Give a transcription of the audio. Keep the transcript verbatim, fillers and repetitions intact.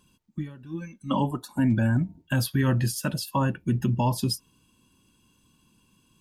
We are doing an overtime ban as we are dissatisfied with the bosses.